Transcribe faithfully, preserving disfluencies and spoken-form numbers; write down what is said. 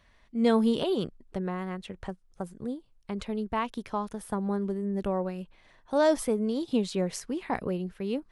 "No, he ain't," the man answered pleasantly, and turning back, he called to someone within the doorway. "Hello, Sydney, here's your sweetheart waiting for you.